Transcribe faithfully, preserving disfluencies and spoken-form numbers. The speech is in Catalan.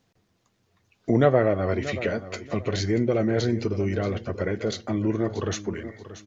Una vegada verificat, el president de la mesa introduirà les paperetes en l'urna corresponent.